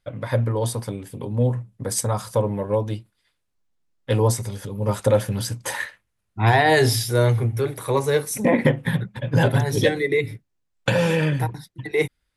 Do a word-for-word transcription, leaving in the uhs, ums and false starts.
بحب الوسط اللي في الأمور، بس أنا هختار المرة دي الوسط اللي في الأمور، هختار ألفين وستة. عاش، انا كنت قلت خلاص هيخسر. لا، بس لا. تحشمني ليه؟ تحشمني ليه؟